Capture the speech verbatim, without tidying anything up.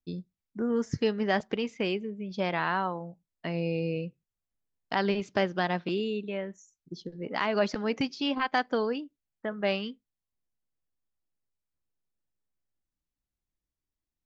dos filmes das princesas em geral. É, Alice País Maravilhas. Deixa eu ver. Ah, eu gosto muito de Ratatouille também.